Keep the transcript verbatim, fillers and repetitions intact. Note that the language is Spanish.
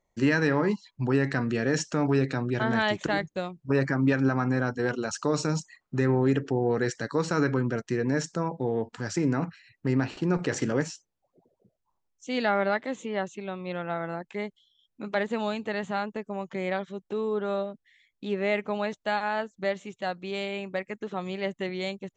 El día de hoy voy a cambiar esto, voy a cambiar mi Ajá, actitud, exacto. voy a cambiar la manera de ver las cosas, debo ir por esta cosa, debo invertir en esto, o pues así, ¿no? Me imagino que así lo ves. Sí, la verdad que sí, así lo miro. La verdad que me parece muy interesante como que ir al futuro y ver cómo estás, ver si estás bien, ver que tu familia esté bien, que